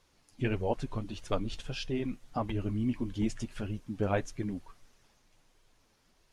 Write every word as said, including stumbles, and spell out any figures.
Ihre Worte konnte ich zwar nicht verstehen, aber ihre Mimik und Gestik verrieten bereits genug.